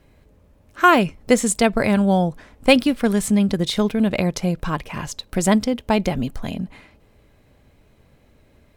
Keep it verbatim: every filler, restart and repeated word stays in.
Hi, this is Deborah Ann Wohl. Thank you for listening to the Children of Erte podcast, presented by Demiplane.